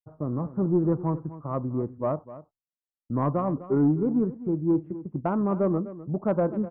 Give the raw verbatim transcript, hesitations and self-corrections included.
nasıl bir defansif kabiliyet var? Nadal öyle bir seviyeye çıktı ki ben Nadal'ın bu kadar üst